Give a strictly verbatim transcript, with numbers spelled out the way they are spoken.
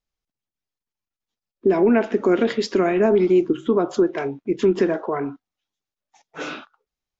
Lagunarteko erregistroa erabili duzu batzuetan, itzultzerakoan.